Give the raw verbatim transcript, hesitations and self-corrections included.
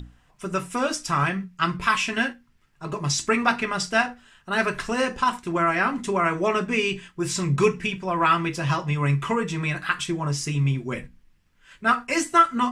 For the first time, I'm passionate, I've got my spring back in my step, and I have a clear path to where I am, to where I want to be, with some good people around me to help me, who are encouraging me and actually want to see me win. Now, is that not